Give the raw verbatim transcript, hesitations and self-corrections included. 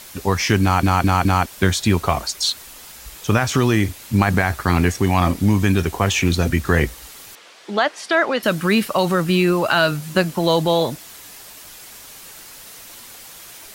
or should not, not, not, not their steel costs. So that's really my background. If we want to move into the questions, that'd be great. Let's start with a brief overview of the global